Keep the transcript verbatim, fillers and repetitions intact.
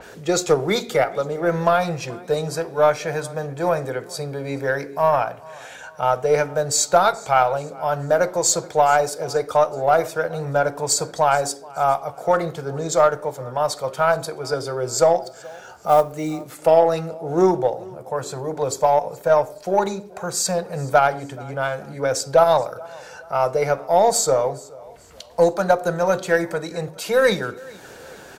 Just to recap, let me remind you things that Russia has been doing that have seemed to be very odd. Uh, they have been stockpiling on medical supplies, as they call it, life-threatening medical supplies. Uh, according to the news article from the Moscow Times, it was as a result of the falling ruble. Of course, the ruble has fall, fell forty percent in value to the United, U S dollar. Uh, they have also opened up the military for the interior